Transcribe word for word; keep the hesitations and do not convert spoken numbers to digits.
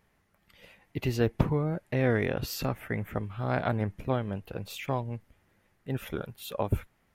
It is a poor area suffering from high unemployment and strong influence of